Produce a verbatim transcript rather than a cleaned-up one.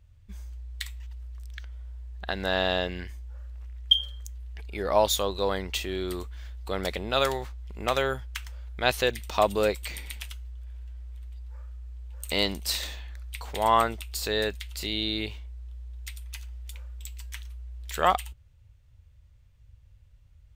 and then you're also going to go and make another another method, public int quantity drop.